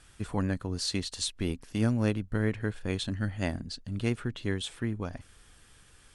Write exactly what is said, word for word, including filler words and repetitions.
Before Nicholas ceased to speak, the young lady buried her face in her hands and gave her tears free way.